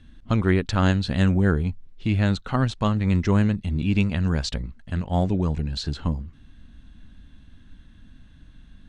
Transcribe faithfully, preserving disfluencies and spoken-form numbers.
Hungry at times and weary, he has corresponding enjoyment in eating and resting, and all the wilderness is home.